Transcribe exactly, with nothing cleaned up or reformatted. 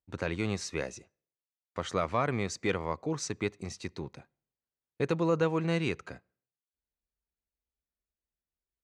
в батальоне связи. Пошла в армию с первого курса пединститута. Это было довольно редко.